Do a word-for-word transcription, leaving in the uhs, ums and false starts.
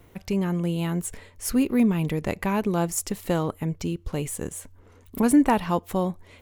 Acting on Leanne's sweet reminder that God loves to fill empty places. Wasn't that helpful?